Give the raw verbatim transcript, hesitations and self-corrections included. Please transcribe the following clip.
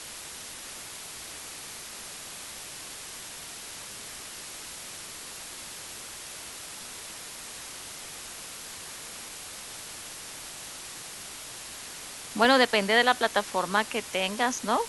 Bueno, depende de la plataforma que tengas, ¿no?